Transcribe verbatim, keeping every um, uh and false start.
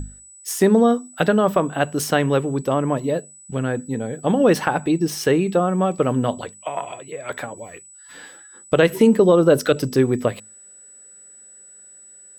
Similar. I don't know if I'm at the same level with Dynamite yet. When I, you know, I'm always happy to see Dynamite, but I'm not like, oh yeah, I can't wait. But I think a lot of that's got to do with like